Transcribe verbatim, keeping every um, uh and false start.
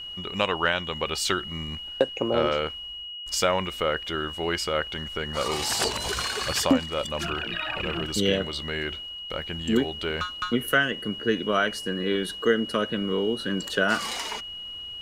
not a random, but a certain uh, sound effect or voice acting thing that was assigned that number whenever this yeah. game was made back in ye we, old day. We found it completely by accident. It was Grim typing rules in the chat.